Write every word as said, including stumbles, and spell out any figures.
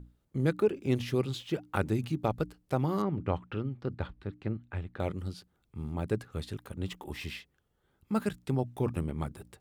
مےٚ کٔر انشورنس چہ ادٲیگی باپت تمام ڈاکٹرن تہٕ دفتر کٮ۪ن اہلکارن ہٕنٛز مدد حٲصل کرنٕچ کوشش، مگر تمو کوٚر نہٕ مےٚ مدد۔